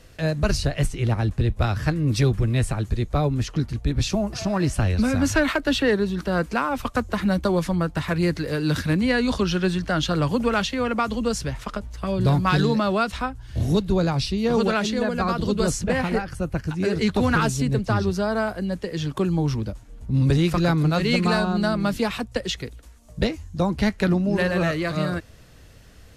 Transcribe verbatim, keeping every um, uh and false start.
برشا اسئله على البريبا، خلينا نجاوبوا الناس على البريبا ومشكله البريبا. شنو شنو اللي صاير؟ ما صاير حتى شيء، ريزولتات طلع فقط. احنا توا فما التحريات الاخرانيه، يخرج الريزولتات ان شاء الله غدوه العشيه ولا بعد غدوه الصباح فقط. معلومه واضحه، غدوه العشيه غدوه العشيه ولا بعد غدوه الصباح على اقصى تقدير، يكون على السيت نتاع الوزاره النتائج الكل موجوده مريقله منظمه ما فيها حتى اشكال. باهي دونك هكا الامور. لا لا لا يا غير